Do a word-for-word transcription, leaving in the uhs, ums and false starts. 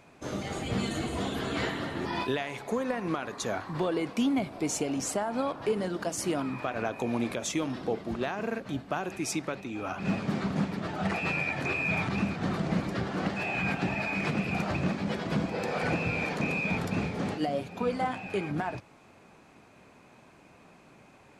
La Escuela en Marcha. Boletín especializado en educación. Para la comunicación popular y participativa. La Escuela en Marcha.